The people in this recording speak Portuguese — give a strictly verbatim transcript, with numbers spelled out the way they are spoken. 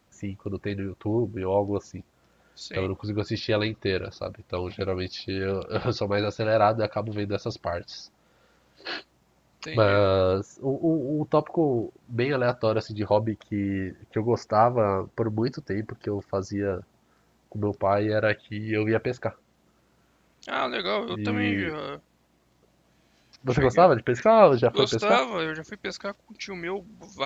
assim, quando tem no YouTube ou algo assim. Sim. Então eu não consigo assistir ela inteira, sabe? Então geralmente eu, eu sou mais acelerado e acabo vendo essas partes. Entendi. Mas um, um, um tópico bem aleatório assim, de hobby que, que eu gostava por muito tempo, que eu fazia com meu pai, era que eu ia pescar. Ah, legal, eu e... também já... Você Cheguei. gostava de pescar? Já foi pescar? Gostava, eu já fui pescar com um tio meu